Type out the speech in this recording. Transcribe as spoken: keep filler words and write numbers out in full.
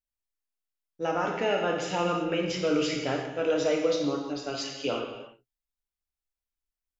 La barca avançava amb menys velocitat per les aigües mortes del sequiol.